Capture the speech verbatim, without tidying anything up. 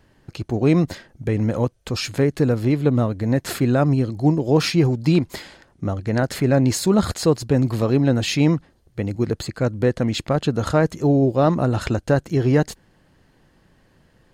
הכיפורים בין מאות תושבי תל אביב למארגני תפילה מארגון ראש יהודי. מארגני התפילה ניסו לחצוץ בין גברים לנשים, בניגוד לפסיקת בית המשפט שדחה את ערעורם על החלטת עיריית